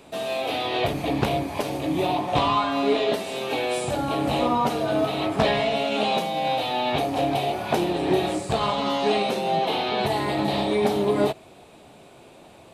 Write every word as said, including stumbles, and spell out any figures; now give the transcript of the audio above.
Your heart is some sort of pain. Is this something that you were